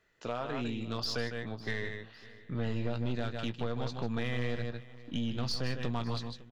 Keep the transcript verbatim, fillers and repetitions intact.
y no sé, como que me digas, mira, aquí podemos comer y no sé, tomarnos